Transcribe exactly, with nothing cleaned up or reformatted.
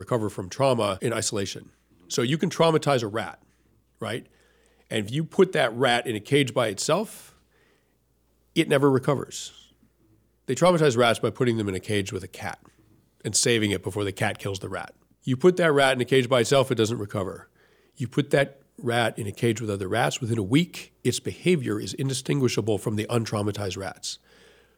recover from trauma in isolation. So you can traumatize a rat, right? And if you put that rat in a cage by itself, it never recovers. They traumatize rats by putting them in a cage with a cat and saving it before the cat kills the rat. You put that rat in a cage by itself, it doesn't recover. You put that rat in a cage with other rats, within a week, its behavior is indistinguishable from the untraumatized rats.